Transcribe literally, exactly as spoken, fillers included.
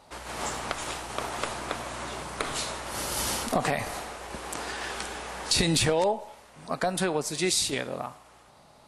OK， 请求啊，干脆我直接写的了。